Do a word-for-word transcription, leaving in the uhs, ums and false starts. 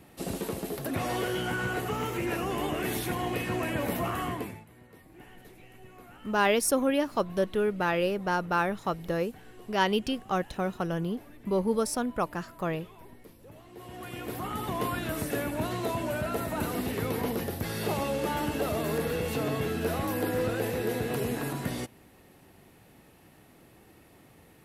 বাৰেচহৰীয়া শব্দটোৰ বাৰে বা বাৰ শব্দই গাণিতিক অৰ্থৰ সলনি বহুবচন প্ৰকাশ কৰে।